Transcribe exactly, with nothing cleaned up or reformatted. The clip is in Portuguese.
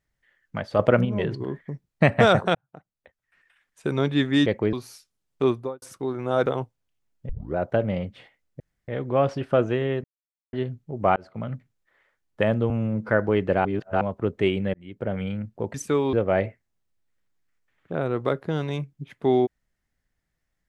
mas só pra Tá mim mesmo. maluco. Você não divide Qualquer coisa. os seus dotes culinários, não. Exatamente. Eu gosto de fazer o básico, mano. Tendo um carboidrato e uma proteína ali, pra mim, E qualquer seu. coisa vai. Cara, bacana, hein? Tipo,